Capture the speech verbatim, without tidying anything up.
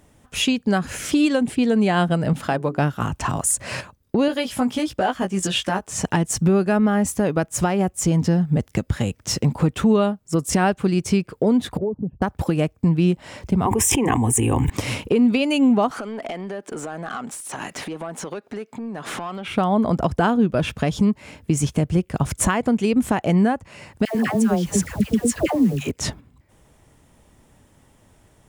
Abschied nach vielen, vielen Jahren im Freiburger Rathaus. Ulrich von Kirchbach hat diese Stadt als Bürgermeister über zwei Jahrzehnte mitgeprägt. In Kultur, Sozialpolitik und großen Stadtprojekten wie dem Augustinermuseum. In wenigen Wochen endet seine Amtszeit. Wir wollen zurückblicken, nach vorne schauen und auch darüber sprechen, wie sich der Blick auf Zeit und Leben verändert, wenn ein solches Kapitel zu Ende geht.